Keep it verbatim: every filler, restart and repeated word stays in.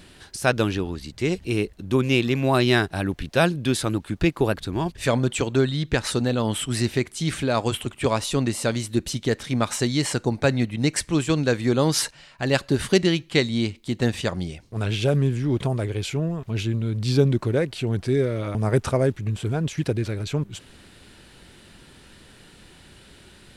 sa dangerosité et donner les moyens à l'hôpital de s'en occuper correctement. Fermeture de lits, personnel en sous-effectif, la restructuration des services de psychiatrie marseillais s'accompagne d'une explosion de la violence, alerte Frédéric Callier qui est infirmier. On n'a jamais vu autant d'agressions. Moi j'ai une dizaine de collègues qui ont été en arrêt de travail plus d'une semaine suite à des agressions.